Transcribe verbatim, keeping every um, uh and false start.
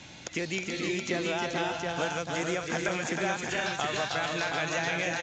जो दी चल रहा था, बस अब अब खत्म हो चुका, अब अपना अपना घर जाएंगे।